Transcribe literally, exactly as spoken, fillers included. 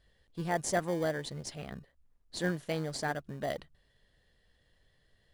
He had several letters in his hand. Sir Nathaniel sat up in bed.